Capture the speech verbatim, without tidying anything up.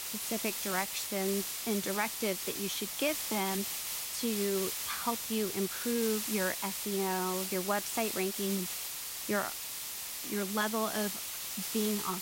specific directions and directives that you should give them to help you improve your S E O, your website rankings, your your level of being